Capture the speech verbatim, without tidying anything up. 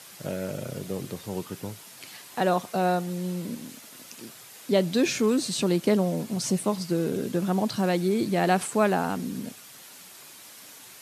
euh, dans, dans son recrutement? Alors, euh, il y a deux choses sur lesquelles on, on s'efforce de, de vraiment travailler. Il y a à la fois la,